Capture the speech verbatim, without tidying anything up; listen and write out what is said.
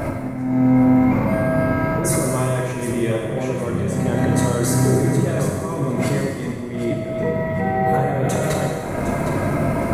This one might actually be a, one of our disconnect guitars. We've got a problem here.